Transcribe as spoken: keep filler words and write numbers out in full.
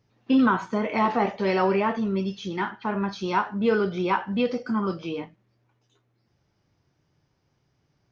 Il master è aperto ai laureati in medicina, farmacia, biologia, biotecnologie.